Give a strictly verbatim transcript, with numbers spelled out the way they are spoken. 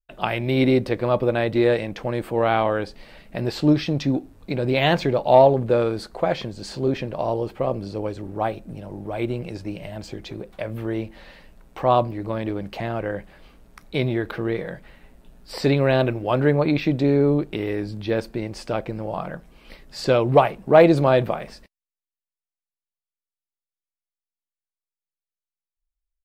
I needed to come up with an idea in twenty-four hours, and the solution to, you know, the answer to all of those questions, the solution to all those problems is always write. You know, writing is the answer to every problem you're going to encounter in your career. Sitting around and wondering what you should do is just being stuck in the water. So write. Write is my advice.